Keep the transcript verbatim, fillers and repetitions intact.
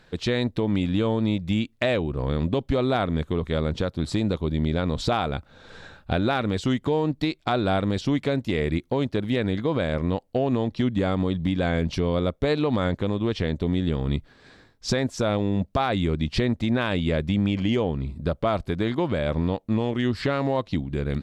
cento milioni di euro. È un doppio allarme quello che ha lanciato il sindaco di Milano Sala. Allarme sui conti, allarme sui cantieri. O interviene il governo o non chiudiamo il bilancio. All'appello mancano duecento milioni. Senza un paio di centinaia di milioni da parte del governo non riusciamo a chiudere.